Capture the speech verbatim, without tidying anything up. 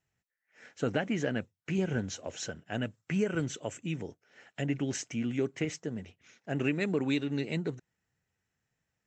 So that is an appearance of sin, an appearance of evil, and it will steal your testimony. And remember, we're in the end of the